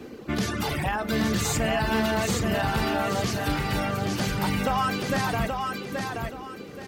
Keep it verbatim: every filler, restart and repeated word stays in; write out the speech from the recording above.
I haven't said enough. I thought that I thought that I